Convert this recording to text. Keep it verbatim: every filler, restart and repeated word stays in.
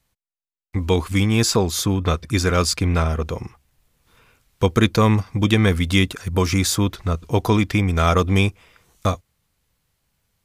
Boh vyniesol súd nad izraelským národom. Popritom budeme vidieť aj Boží súd nad okolitými národmi a